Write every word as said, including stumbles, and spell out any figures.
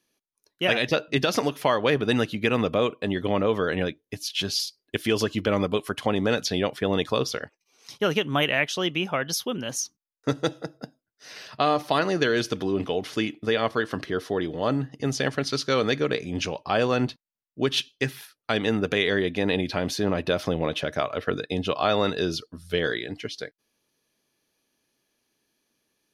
Yeah. Like, it, do- it doesn't look far away, but then like you get on the boat and you're going over and you're like, it's just, it feels like you've been on the boat for twenty minutes and you don't feel any closer. Yeah, like it might actually be hard to swim this. uh, finally, there is the Blue and Gold Fleet. They operate from Pier forty-one in San Francisco, and they go to Angel Island, which if I'm in the Bay Area again anytime soon, I definitely want to check out. I've heard that Angel Island is very interesting.